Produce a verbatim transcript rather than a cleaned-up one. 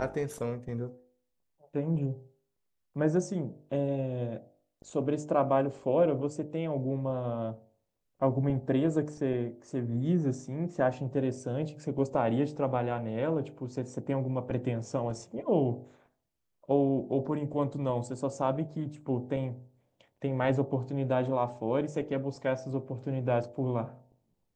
atenção, entendeu? Entendi. Mas assim, é, sobre esse trabalho fora, você tem alguma alguma empresa que você, que você visa, assim, que você acha interessante, que você gostaria de trabalhar nela? Tipo, você, você tem alguma pretensão assim, ou, ou, ou por enquanto não? Você só sabe que, tipo, tem, tem mais oportunidade lá fora e você quer buscar essas oportunidades por lá?